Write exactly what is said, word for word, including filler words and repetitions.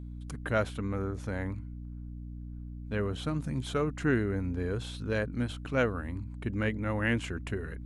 the custom of the thing. There was something so true in this that Miss Clevering could make no answer to it.